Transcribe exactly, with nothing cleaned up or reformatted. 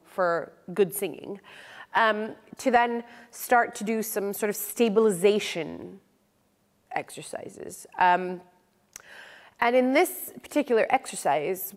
for good singing, um, to then start to do some sort of stabilization exercises. Um, and in this particular exercise,